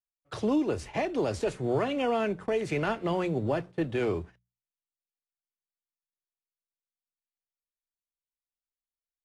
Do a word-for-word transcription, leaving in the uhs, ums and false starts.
clueless, headless, just running around crazy, not knowing what to do.